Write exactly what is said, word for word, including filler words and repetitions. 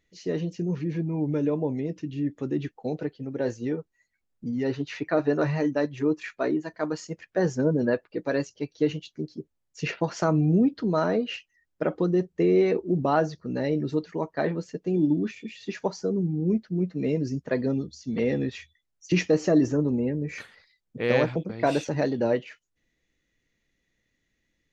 se a gente não vive no melhor momento de poder de compra aqui no Brasil e a gente fica vendo a realidade de outros países acaba sempre pesando, né? Porque parece que aqui a gente tem que se esforçar muito mais para poder ter o básico, né? E nos outros locais você tem luxos se esforçando muito, muito menos, entregando-se menos, se especializando menos. Então é É, complicado mas essa realidade.